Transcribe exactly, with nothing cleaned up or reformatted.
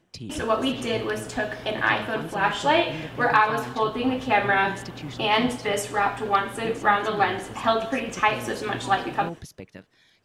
So what we did was took an iPhone flashlight where I was holding the camera and this wrapped once around the lens, held pretty tight so as much light could come. Perspective.